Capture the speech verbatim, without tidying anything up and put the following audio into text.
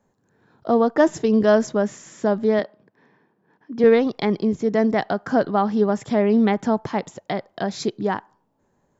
a worker's fingers were severed during an incident that occurred while he was carrying metal pipes at a shipyard